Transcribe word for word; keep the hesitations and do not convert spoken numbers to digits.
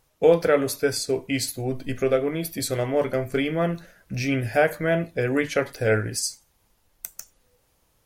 Oltre allo stesso Eastwood, i protagonisti sono Morgan Freeman, Gene Hackman e Richard Harris.